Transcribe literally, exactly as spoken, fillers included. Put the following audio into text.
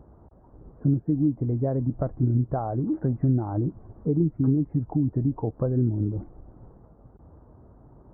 Sono seguite le gare dipartimentali, regionali ed infine il circuito di Coppa del Mondo.